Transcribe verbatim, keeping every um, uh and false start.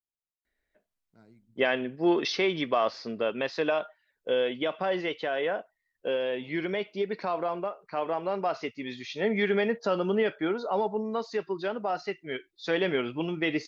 Ha, Yani bu şey gibi aslında. Mesela e, yapay zekaya e, yürümek diye bir kavramdan kavramdan bahsettiğimizi düşünelim. Yürümenin tanımını yapıyoruz ama bunun nasıl yapılacağını bahsetmiyor, söylemiyoruz. Bunun verisi